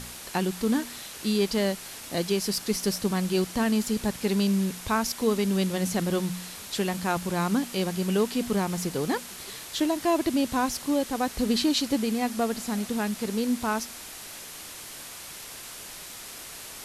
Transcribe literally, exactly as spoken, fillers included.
අලුත් වුණා. ඊයට ජේසුස් ක්‍රිස්තුස් තුමන්ගේ උත්ථානය සිහිපත් කරමින් පාස්කුව වෙනුවෙන් වන සැමරුම් ශ්‍රී ලංකාව පුරාම ඒ වගේම ලෝකයේ පුරාම සිදු වුණා. ශ්‍රී ලංකාවට මේ පාස්කුව තවත් විශේෂිත දිනයක් බවට සනිටුහන් කරමින් පාස්